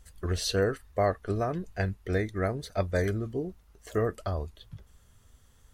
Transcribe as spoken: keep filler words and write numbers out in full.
Reserved parkland and playgrounds available throughout.